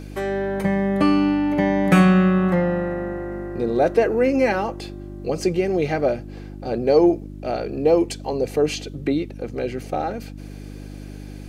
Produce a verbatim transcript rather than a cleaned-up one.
Then let that ring out. Once again, we have a, a no uh, note on the first beat of measure five.